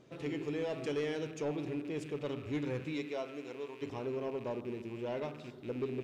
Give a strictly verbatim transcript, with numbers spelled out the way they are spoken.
ठेके खुले आप चले आए तो चौबीस घंटे इसके तरफ भीड़ रहती है कि आदमी घर में रोटी खाने को ना पर दारू पीने जरूर जाएगा। लंबी लंबी